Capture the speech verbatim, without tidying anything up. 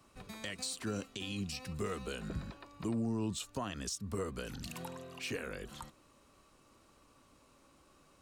Extra aged bourbon. The world's finest bourbon. Share it.